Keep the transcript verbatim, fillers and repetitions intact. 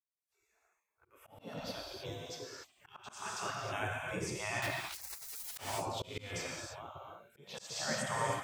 Before the episode begins, I'll just like to let you know that these again, all the studios have one, which is territory.